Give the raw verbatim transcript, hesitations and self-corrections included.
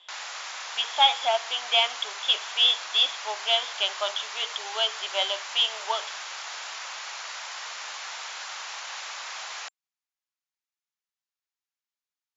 Besides helping them to keep fit, these programs can contribute towards developing work